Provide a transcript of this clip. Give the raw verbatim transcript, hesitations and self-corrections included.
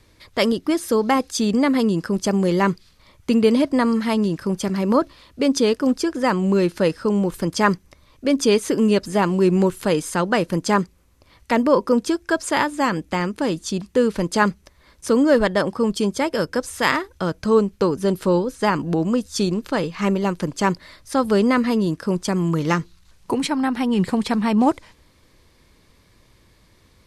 Tại Nghị quyết số ba mươi chín năm hai nghìn không trăm mười lăm, tính đến hết năm hai nghìn không trăm hai mươi mốt, biên chế công chức giảm mười phẩy không một phần trăm, biên chế sự nghiệp giảm mười một phẩy sáu mươi bảy phần trăm, cán bộ công chức cấp xã giảm tám phẩy chín mươi tư phần trăm, số người hoạt động không chuyên trách ở cấp xã, ở thôn, tổ dân phố giảm bốn mươi chín phẩy hai mươi lăm phần trăm so với năm hai nghìn không trăm mười lăm. Cũng trong năm hai nghìn không trăm hai mươi mốt,